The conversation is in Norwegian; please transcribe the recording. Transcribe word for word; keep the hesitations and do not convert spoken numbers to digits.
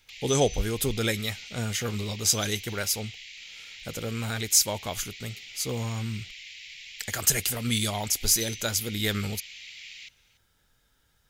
Og det håpet vi jo trodde lenge, selv om det da dessverre ikke ble sånn, etter en litt svak avslutning. Så jeg kan trekke fra mye annet spesielt, det er selvfølgelig hjemme mot